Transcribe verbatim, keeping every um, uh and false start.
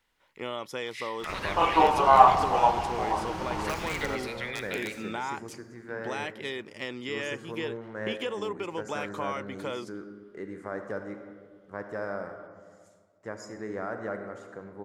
You know what I'm saying? So it's, it's, a, it's a revelatory. So for like someone who is not black and and yeah, he get he get a little bit of a black card because ele vai te vai te te auxiliar diagnosticando